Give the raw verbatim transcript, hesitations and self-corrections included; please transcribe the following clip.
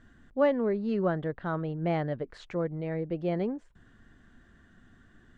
When were you under Kami, man of extraordinary beginnings?